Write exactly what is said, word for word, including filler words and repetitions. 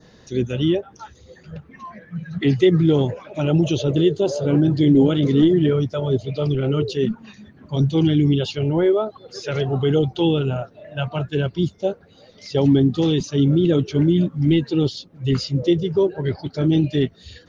Secretaría. El templo, para muchos atletas, realmente un lugar increíble. Hoy estamos disfrutando una noche con toda una iluminación nueva. Se recuperó toda la, la parte de la pista. Se aumentó de seis mil a ocho mil metros del sintético, porque justamente